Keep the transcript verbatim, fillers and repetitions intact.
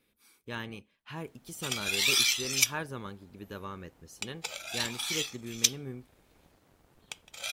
Yani her iki senaryoda işlerin her zamanki gibi devam etmesinin, yani sürekli büyümenin mümkün